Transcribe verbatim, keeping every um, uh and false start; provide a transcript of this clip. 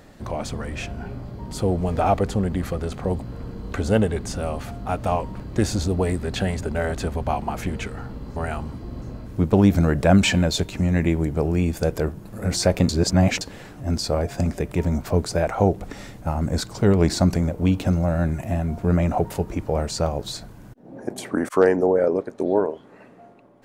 incarceration. So when the opportunity for this program presented itself, I thought this is the way to change the narrative about my future realm. We believe in redemption as a community. We believe that there are seconds this nation, and so I think that giving folks that hope um, is clearly something that we can learn and remain hopeful people ourselves. It's reframed the way I look at the world.